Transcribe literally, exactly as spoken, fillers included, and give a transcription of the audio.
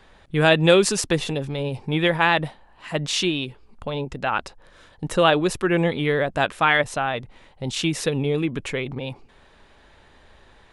You had no suspicion of me, neither had, had she, pointing to Dot, until I whispered in her ear at that fireside, and she so nearly betrayed me.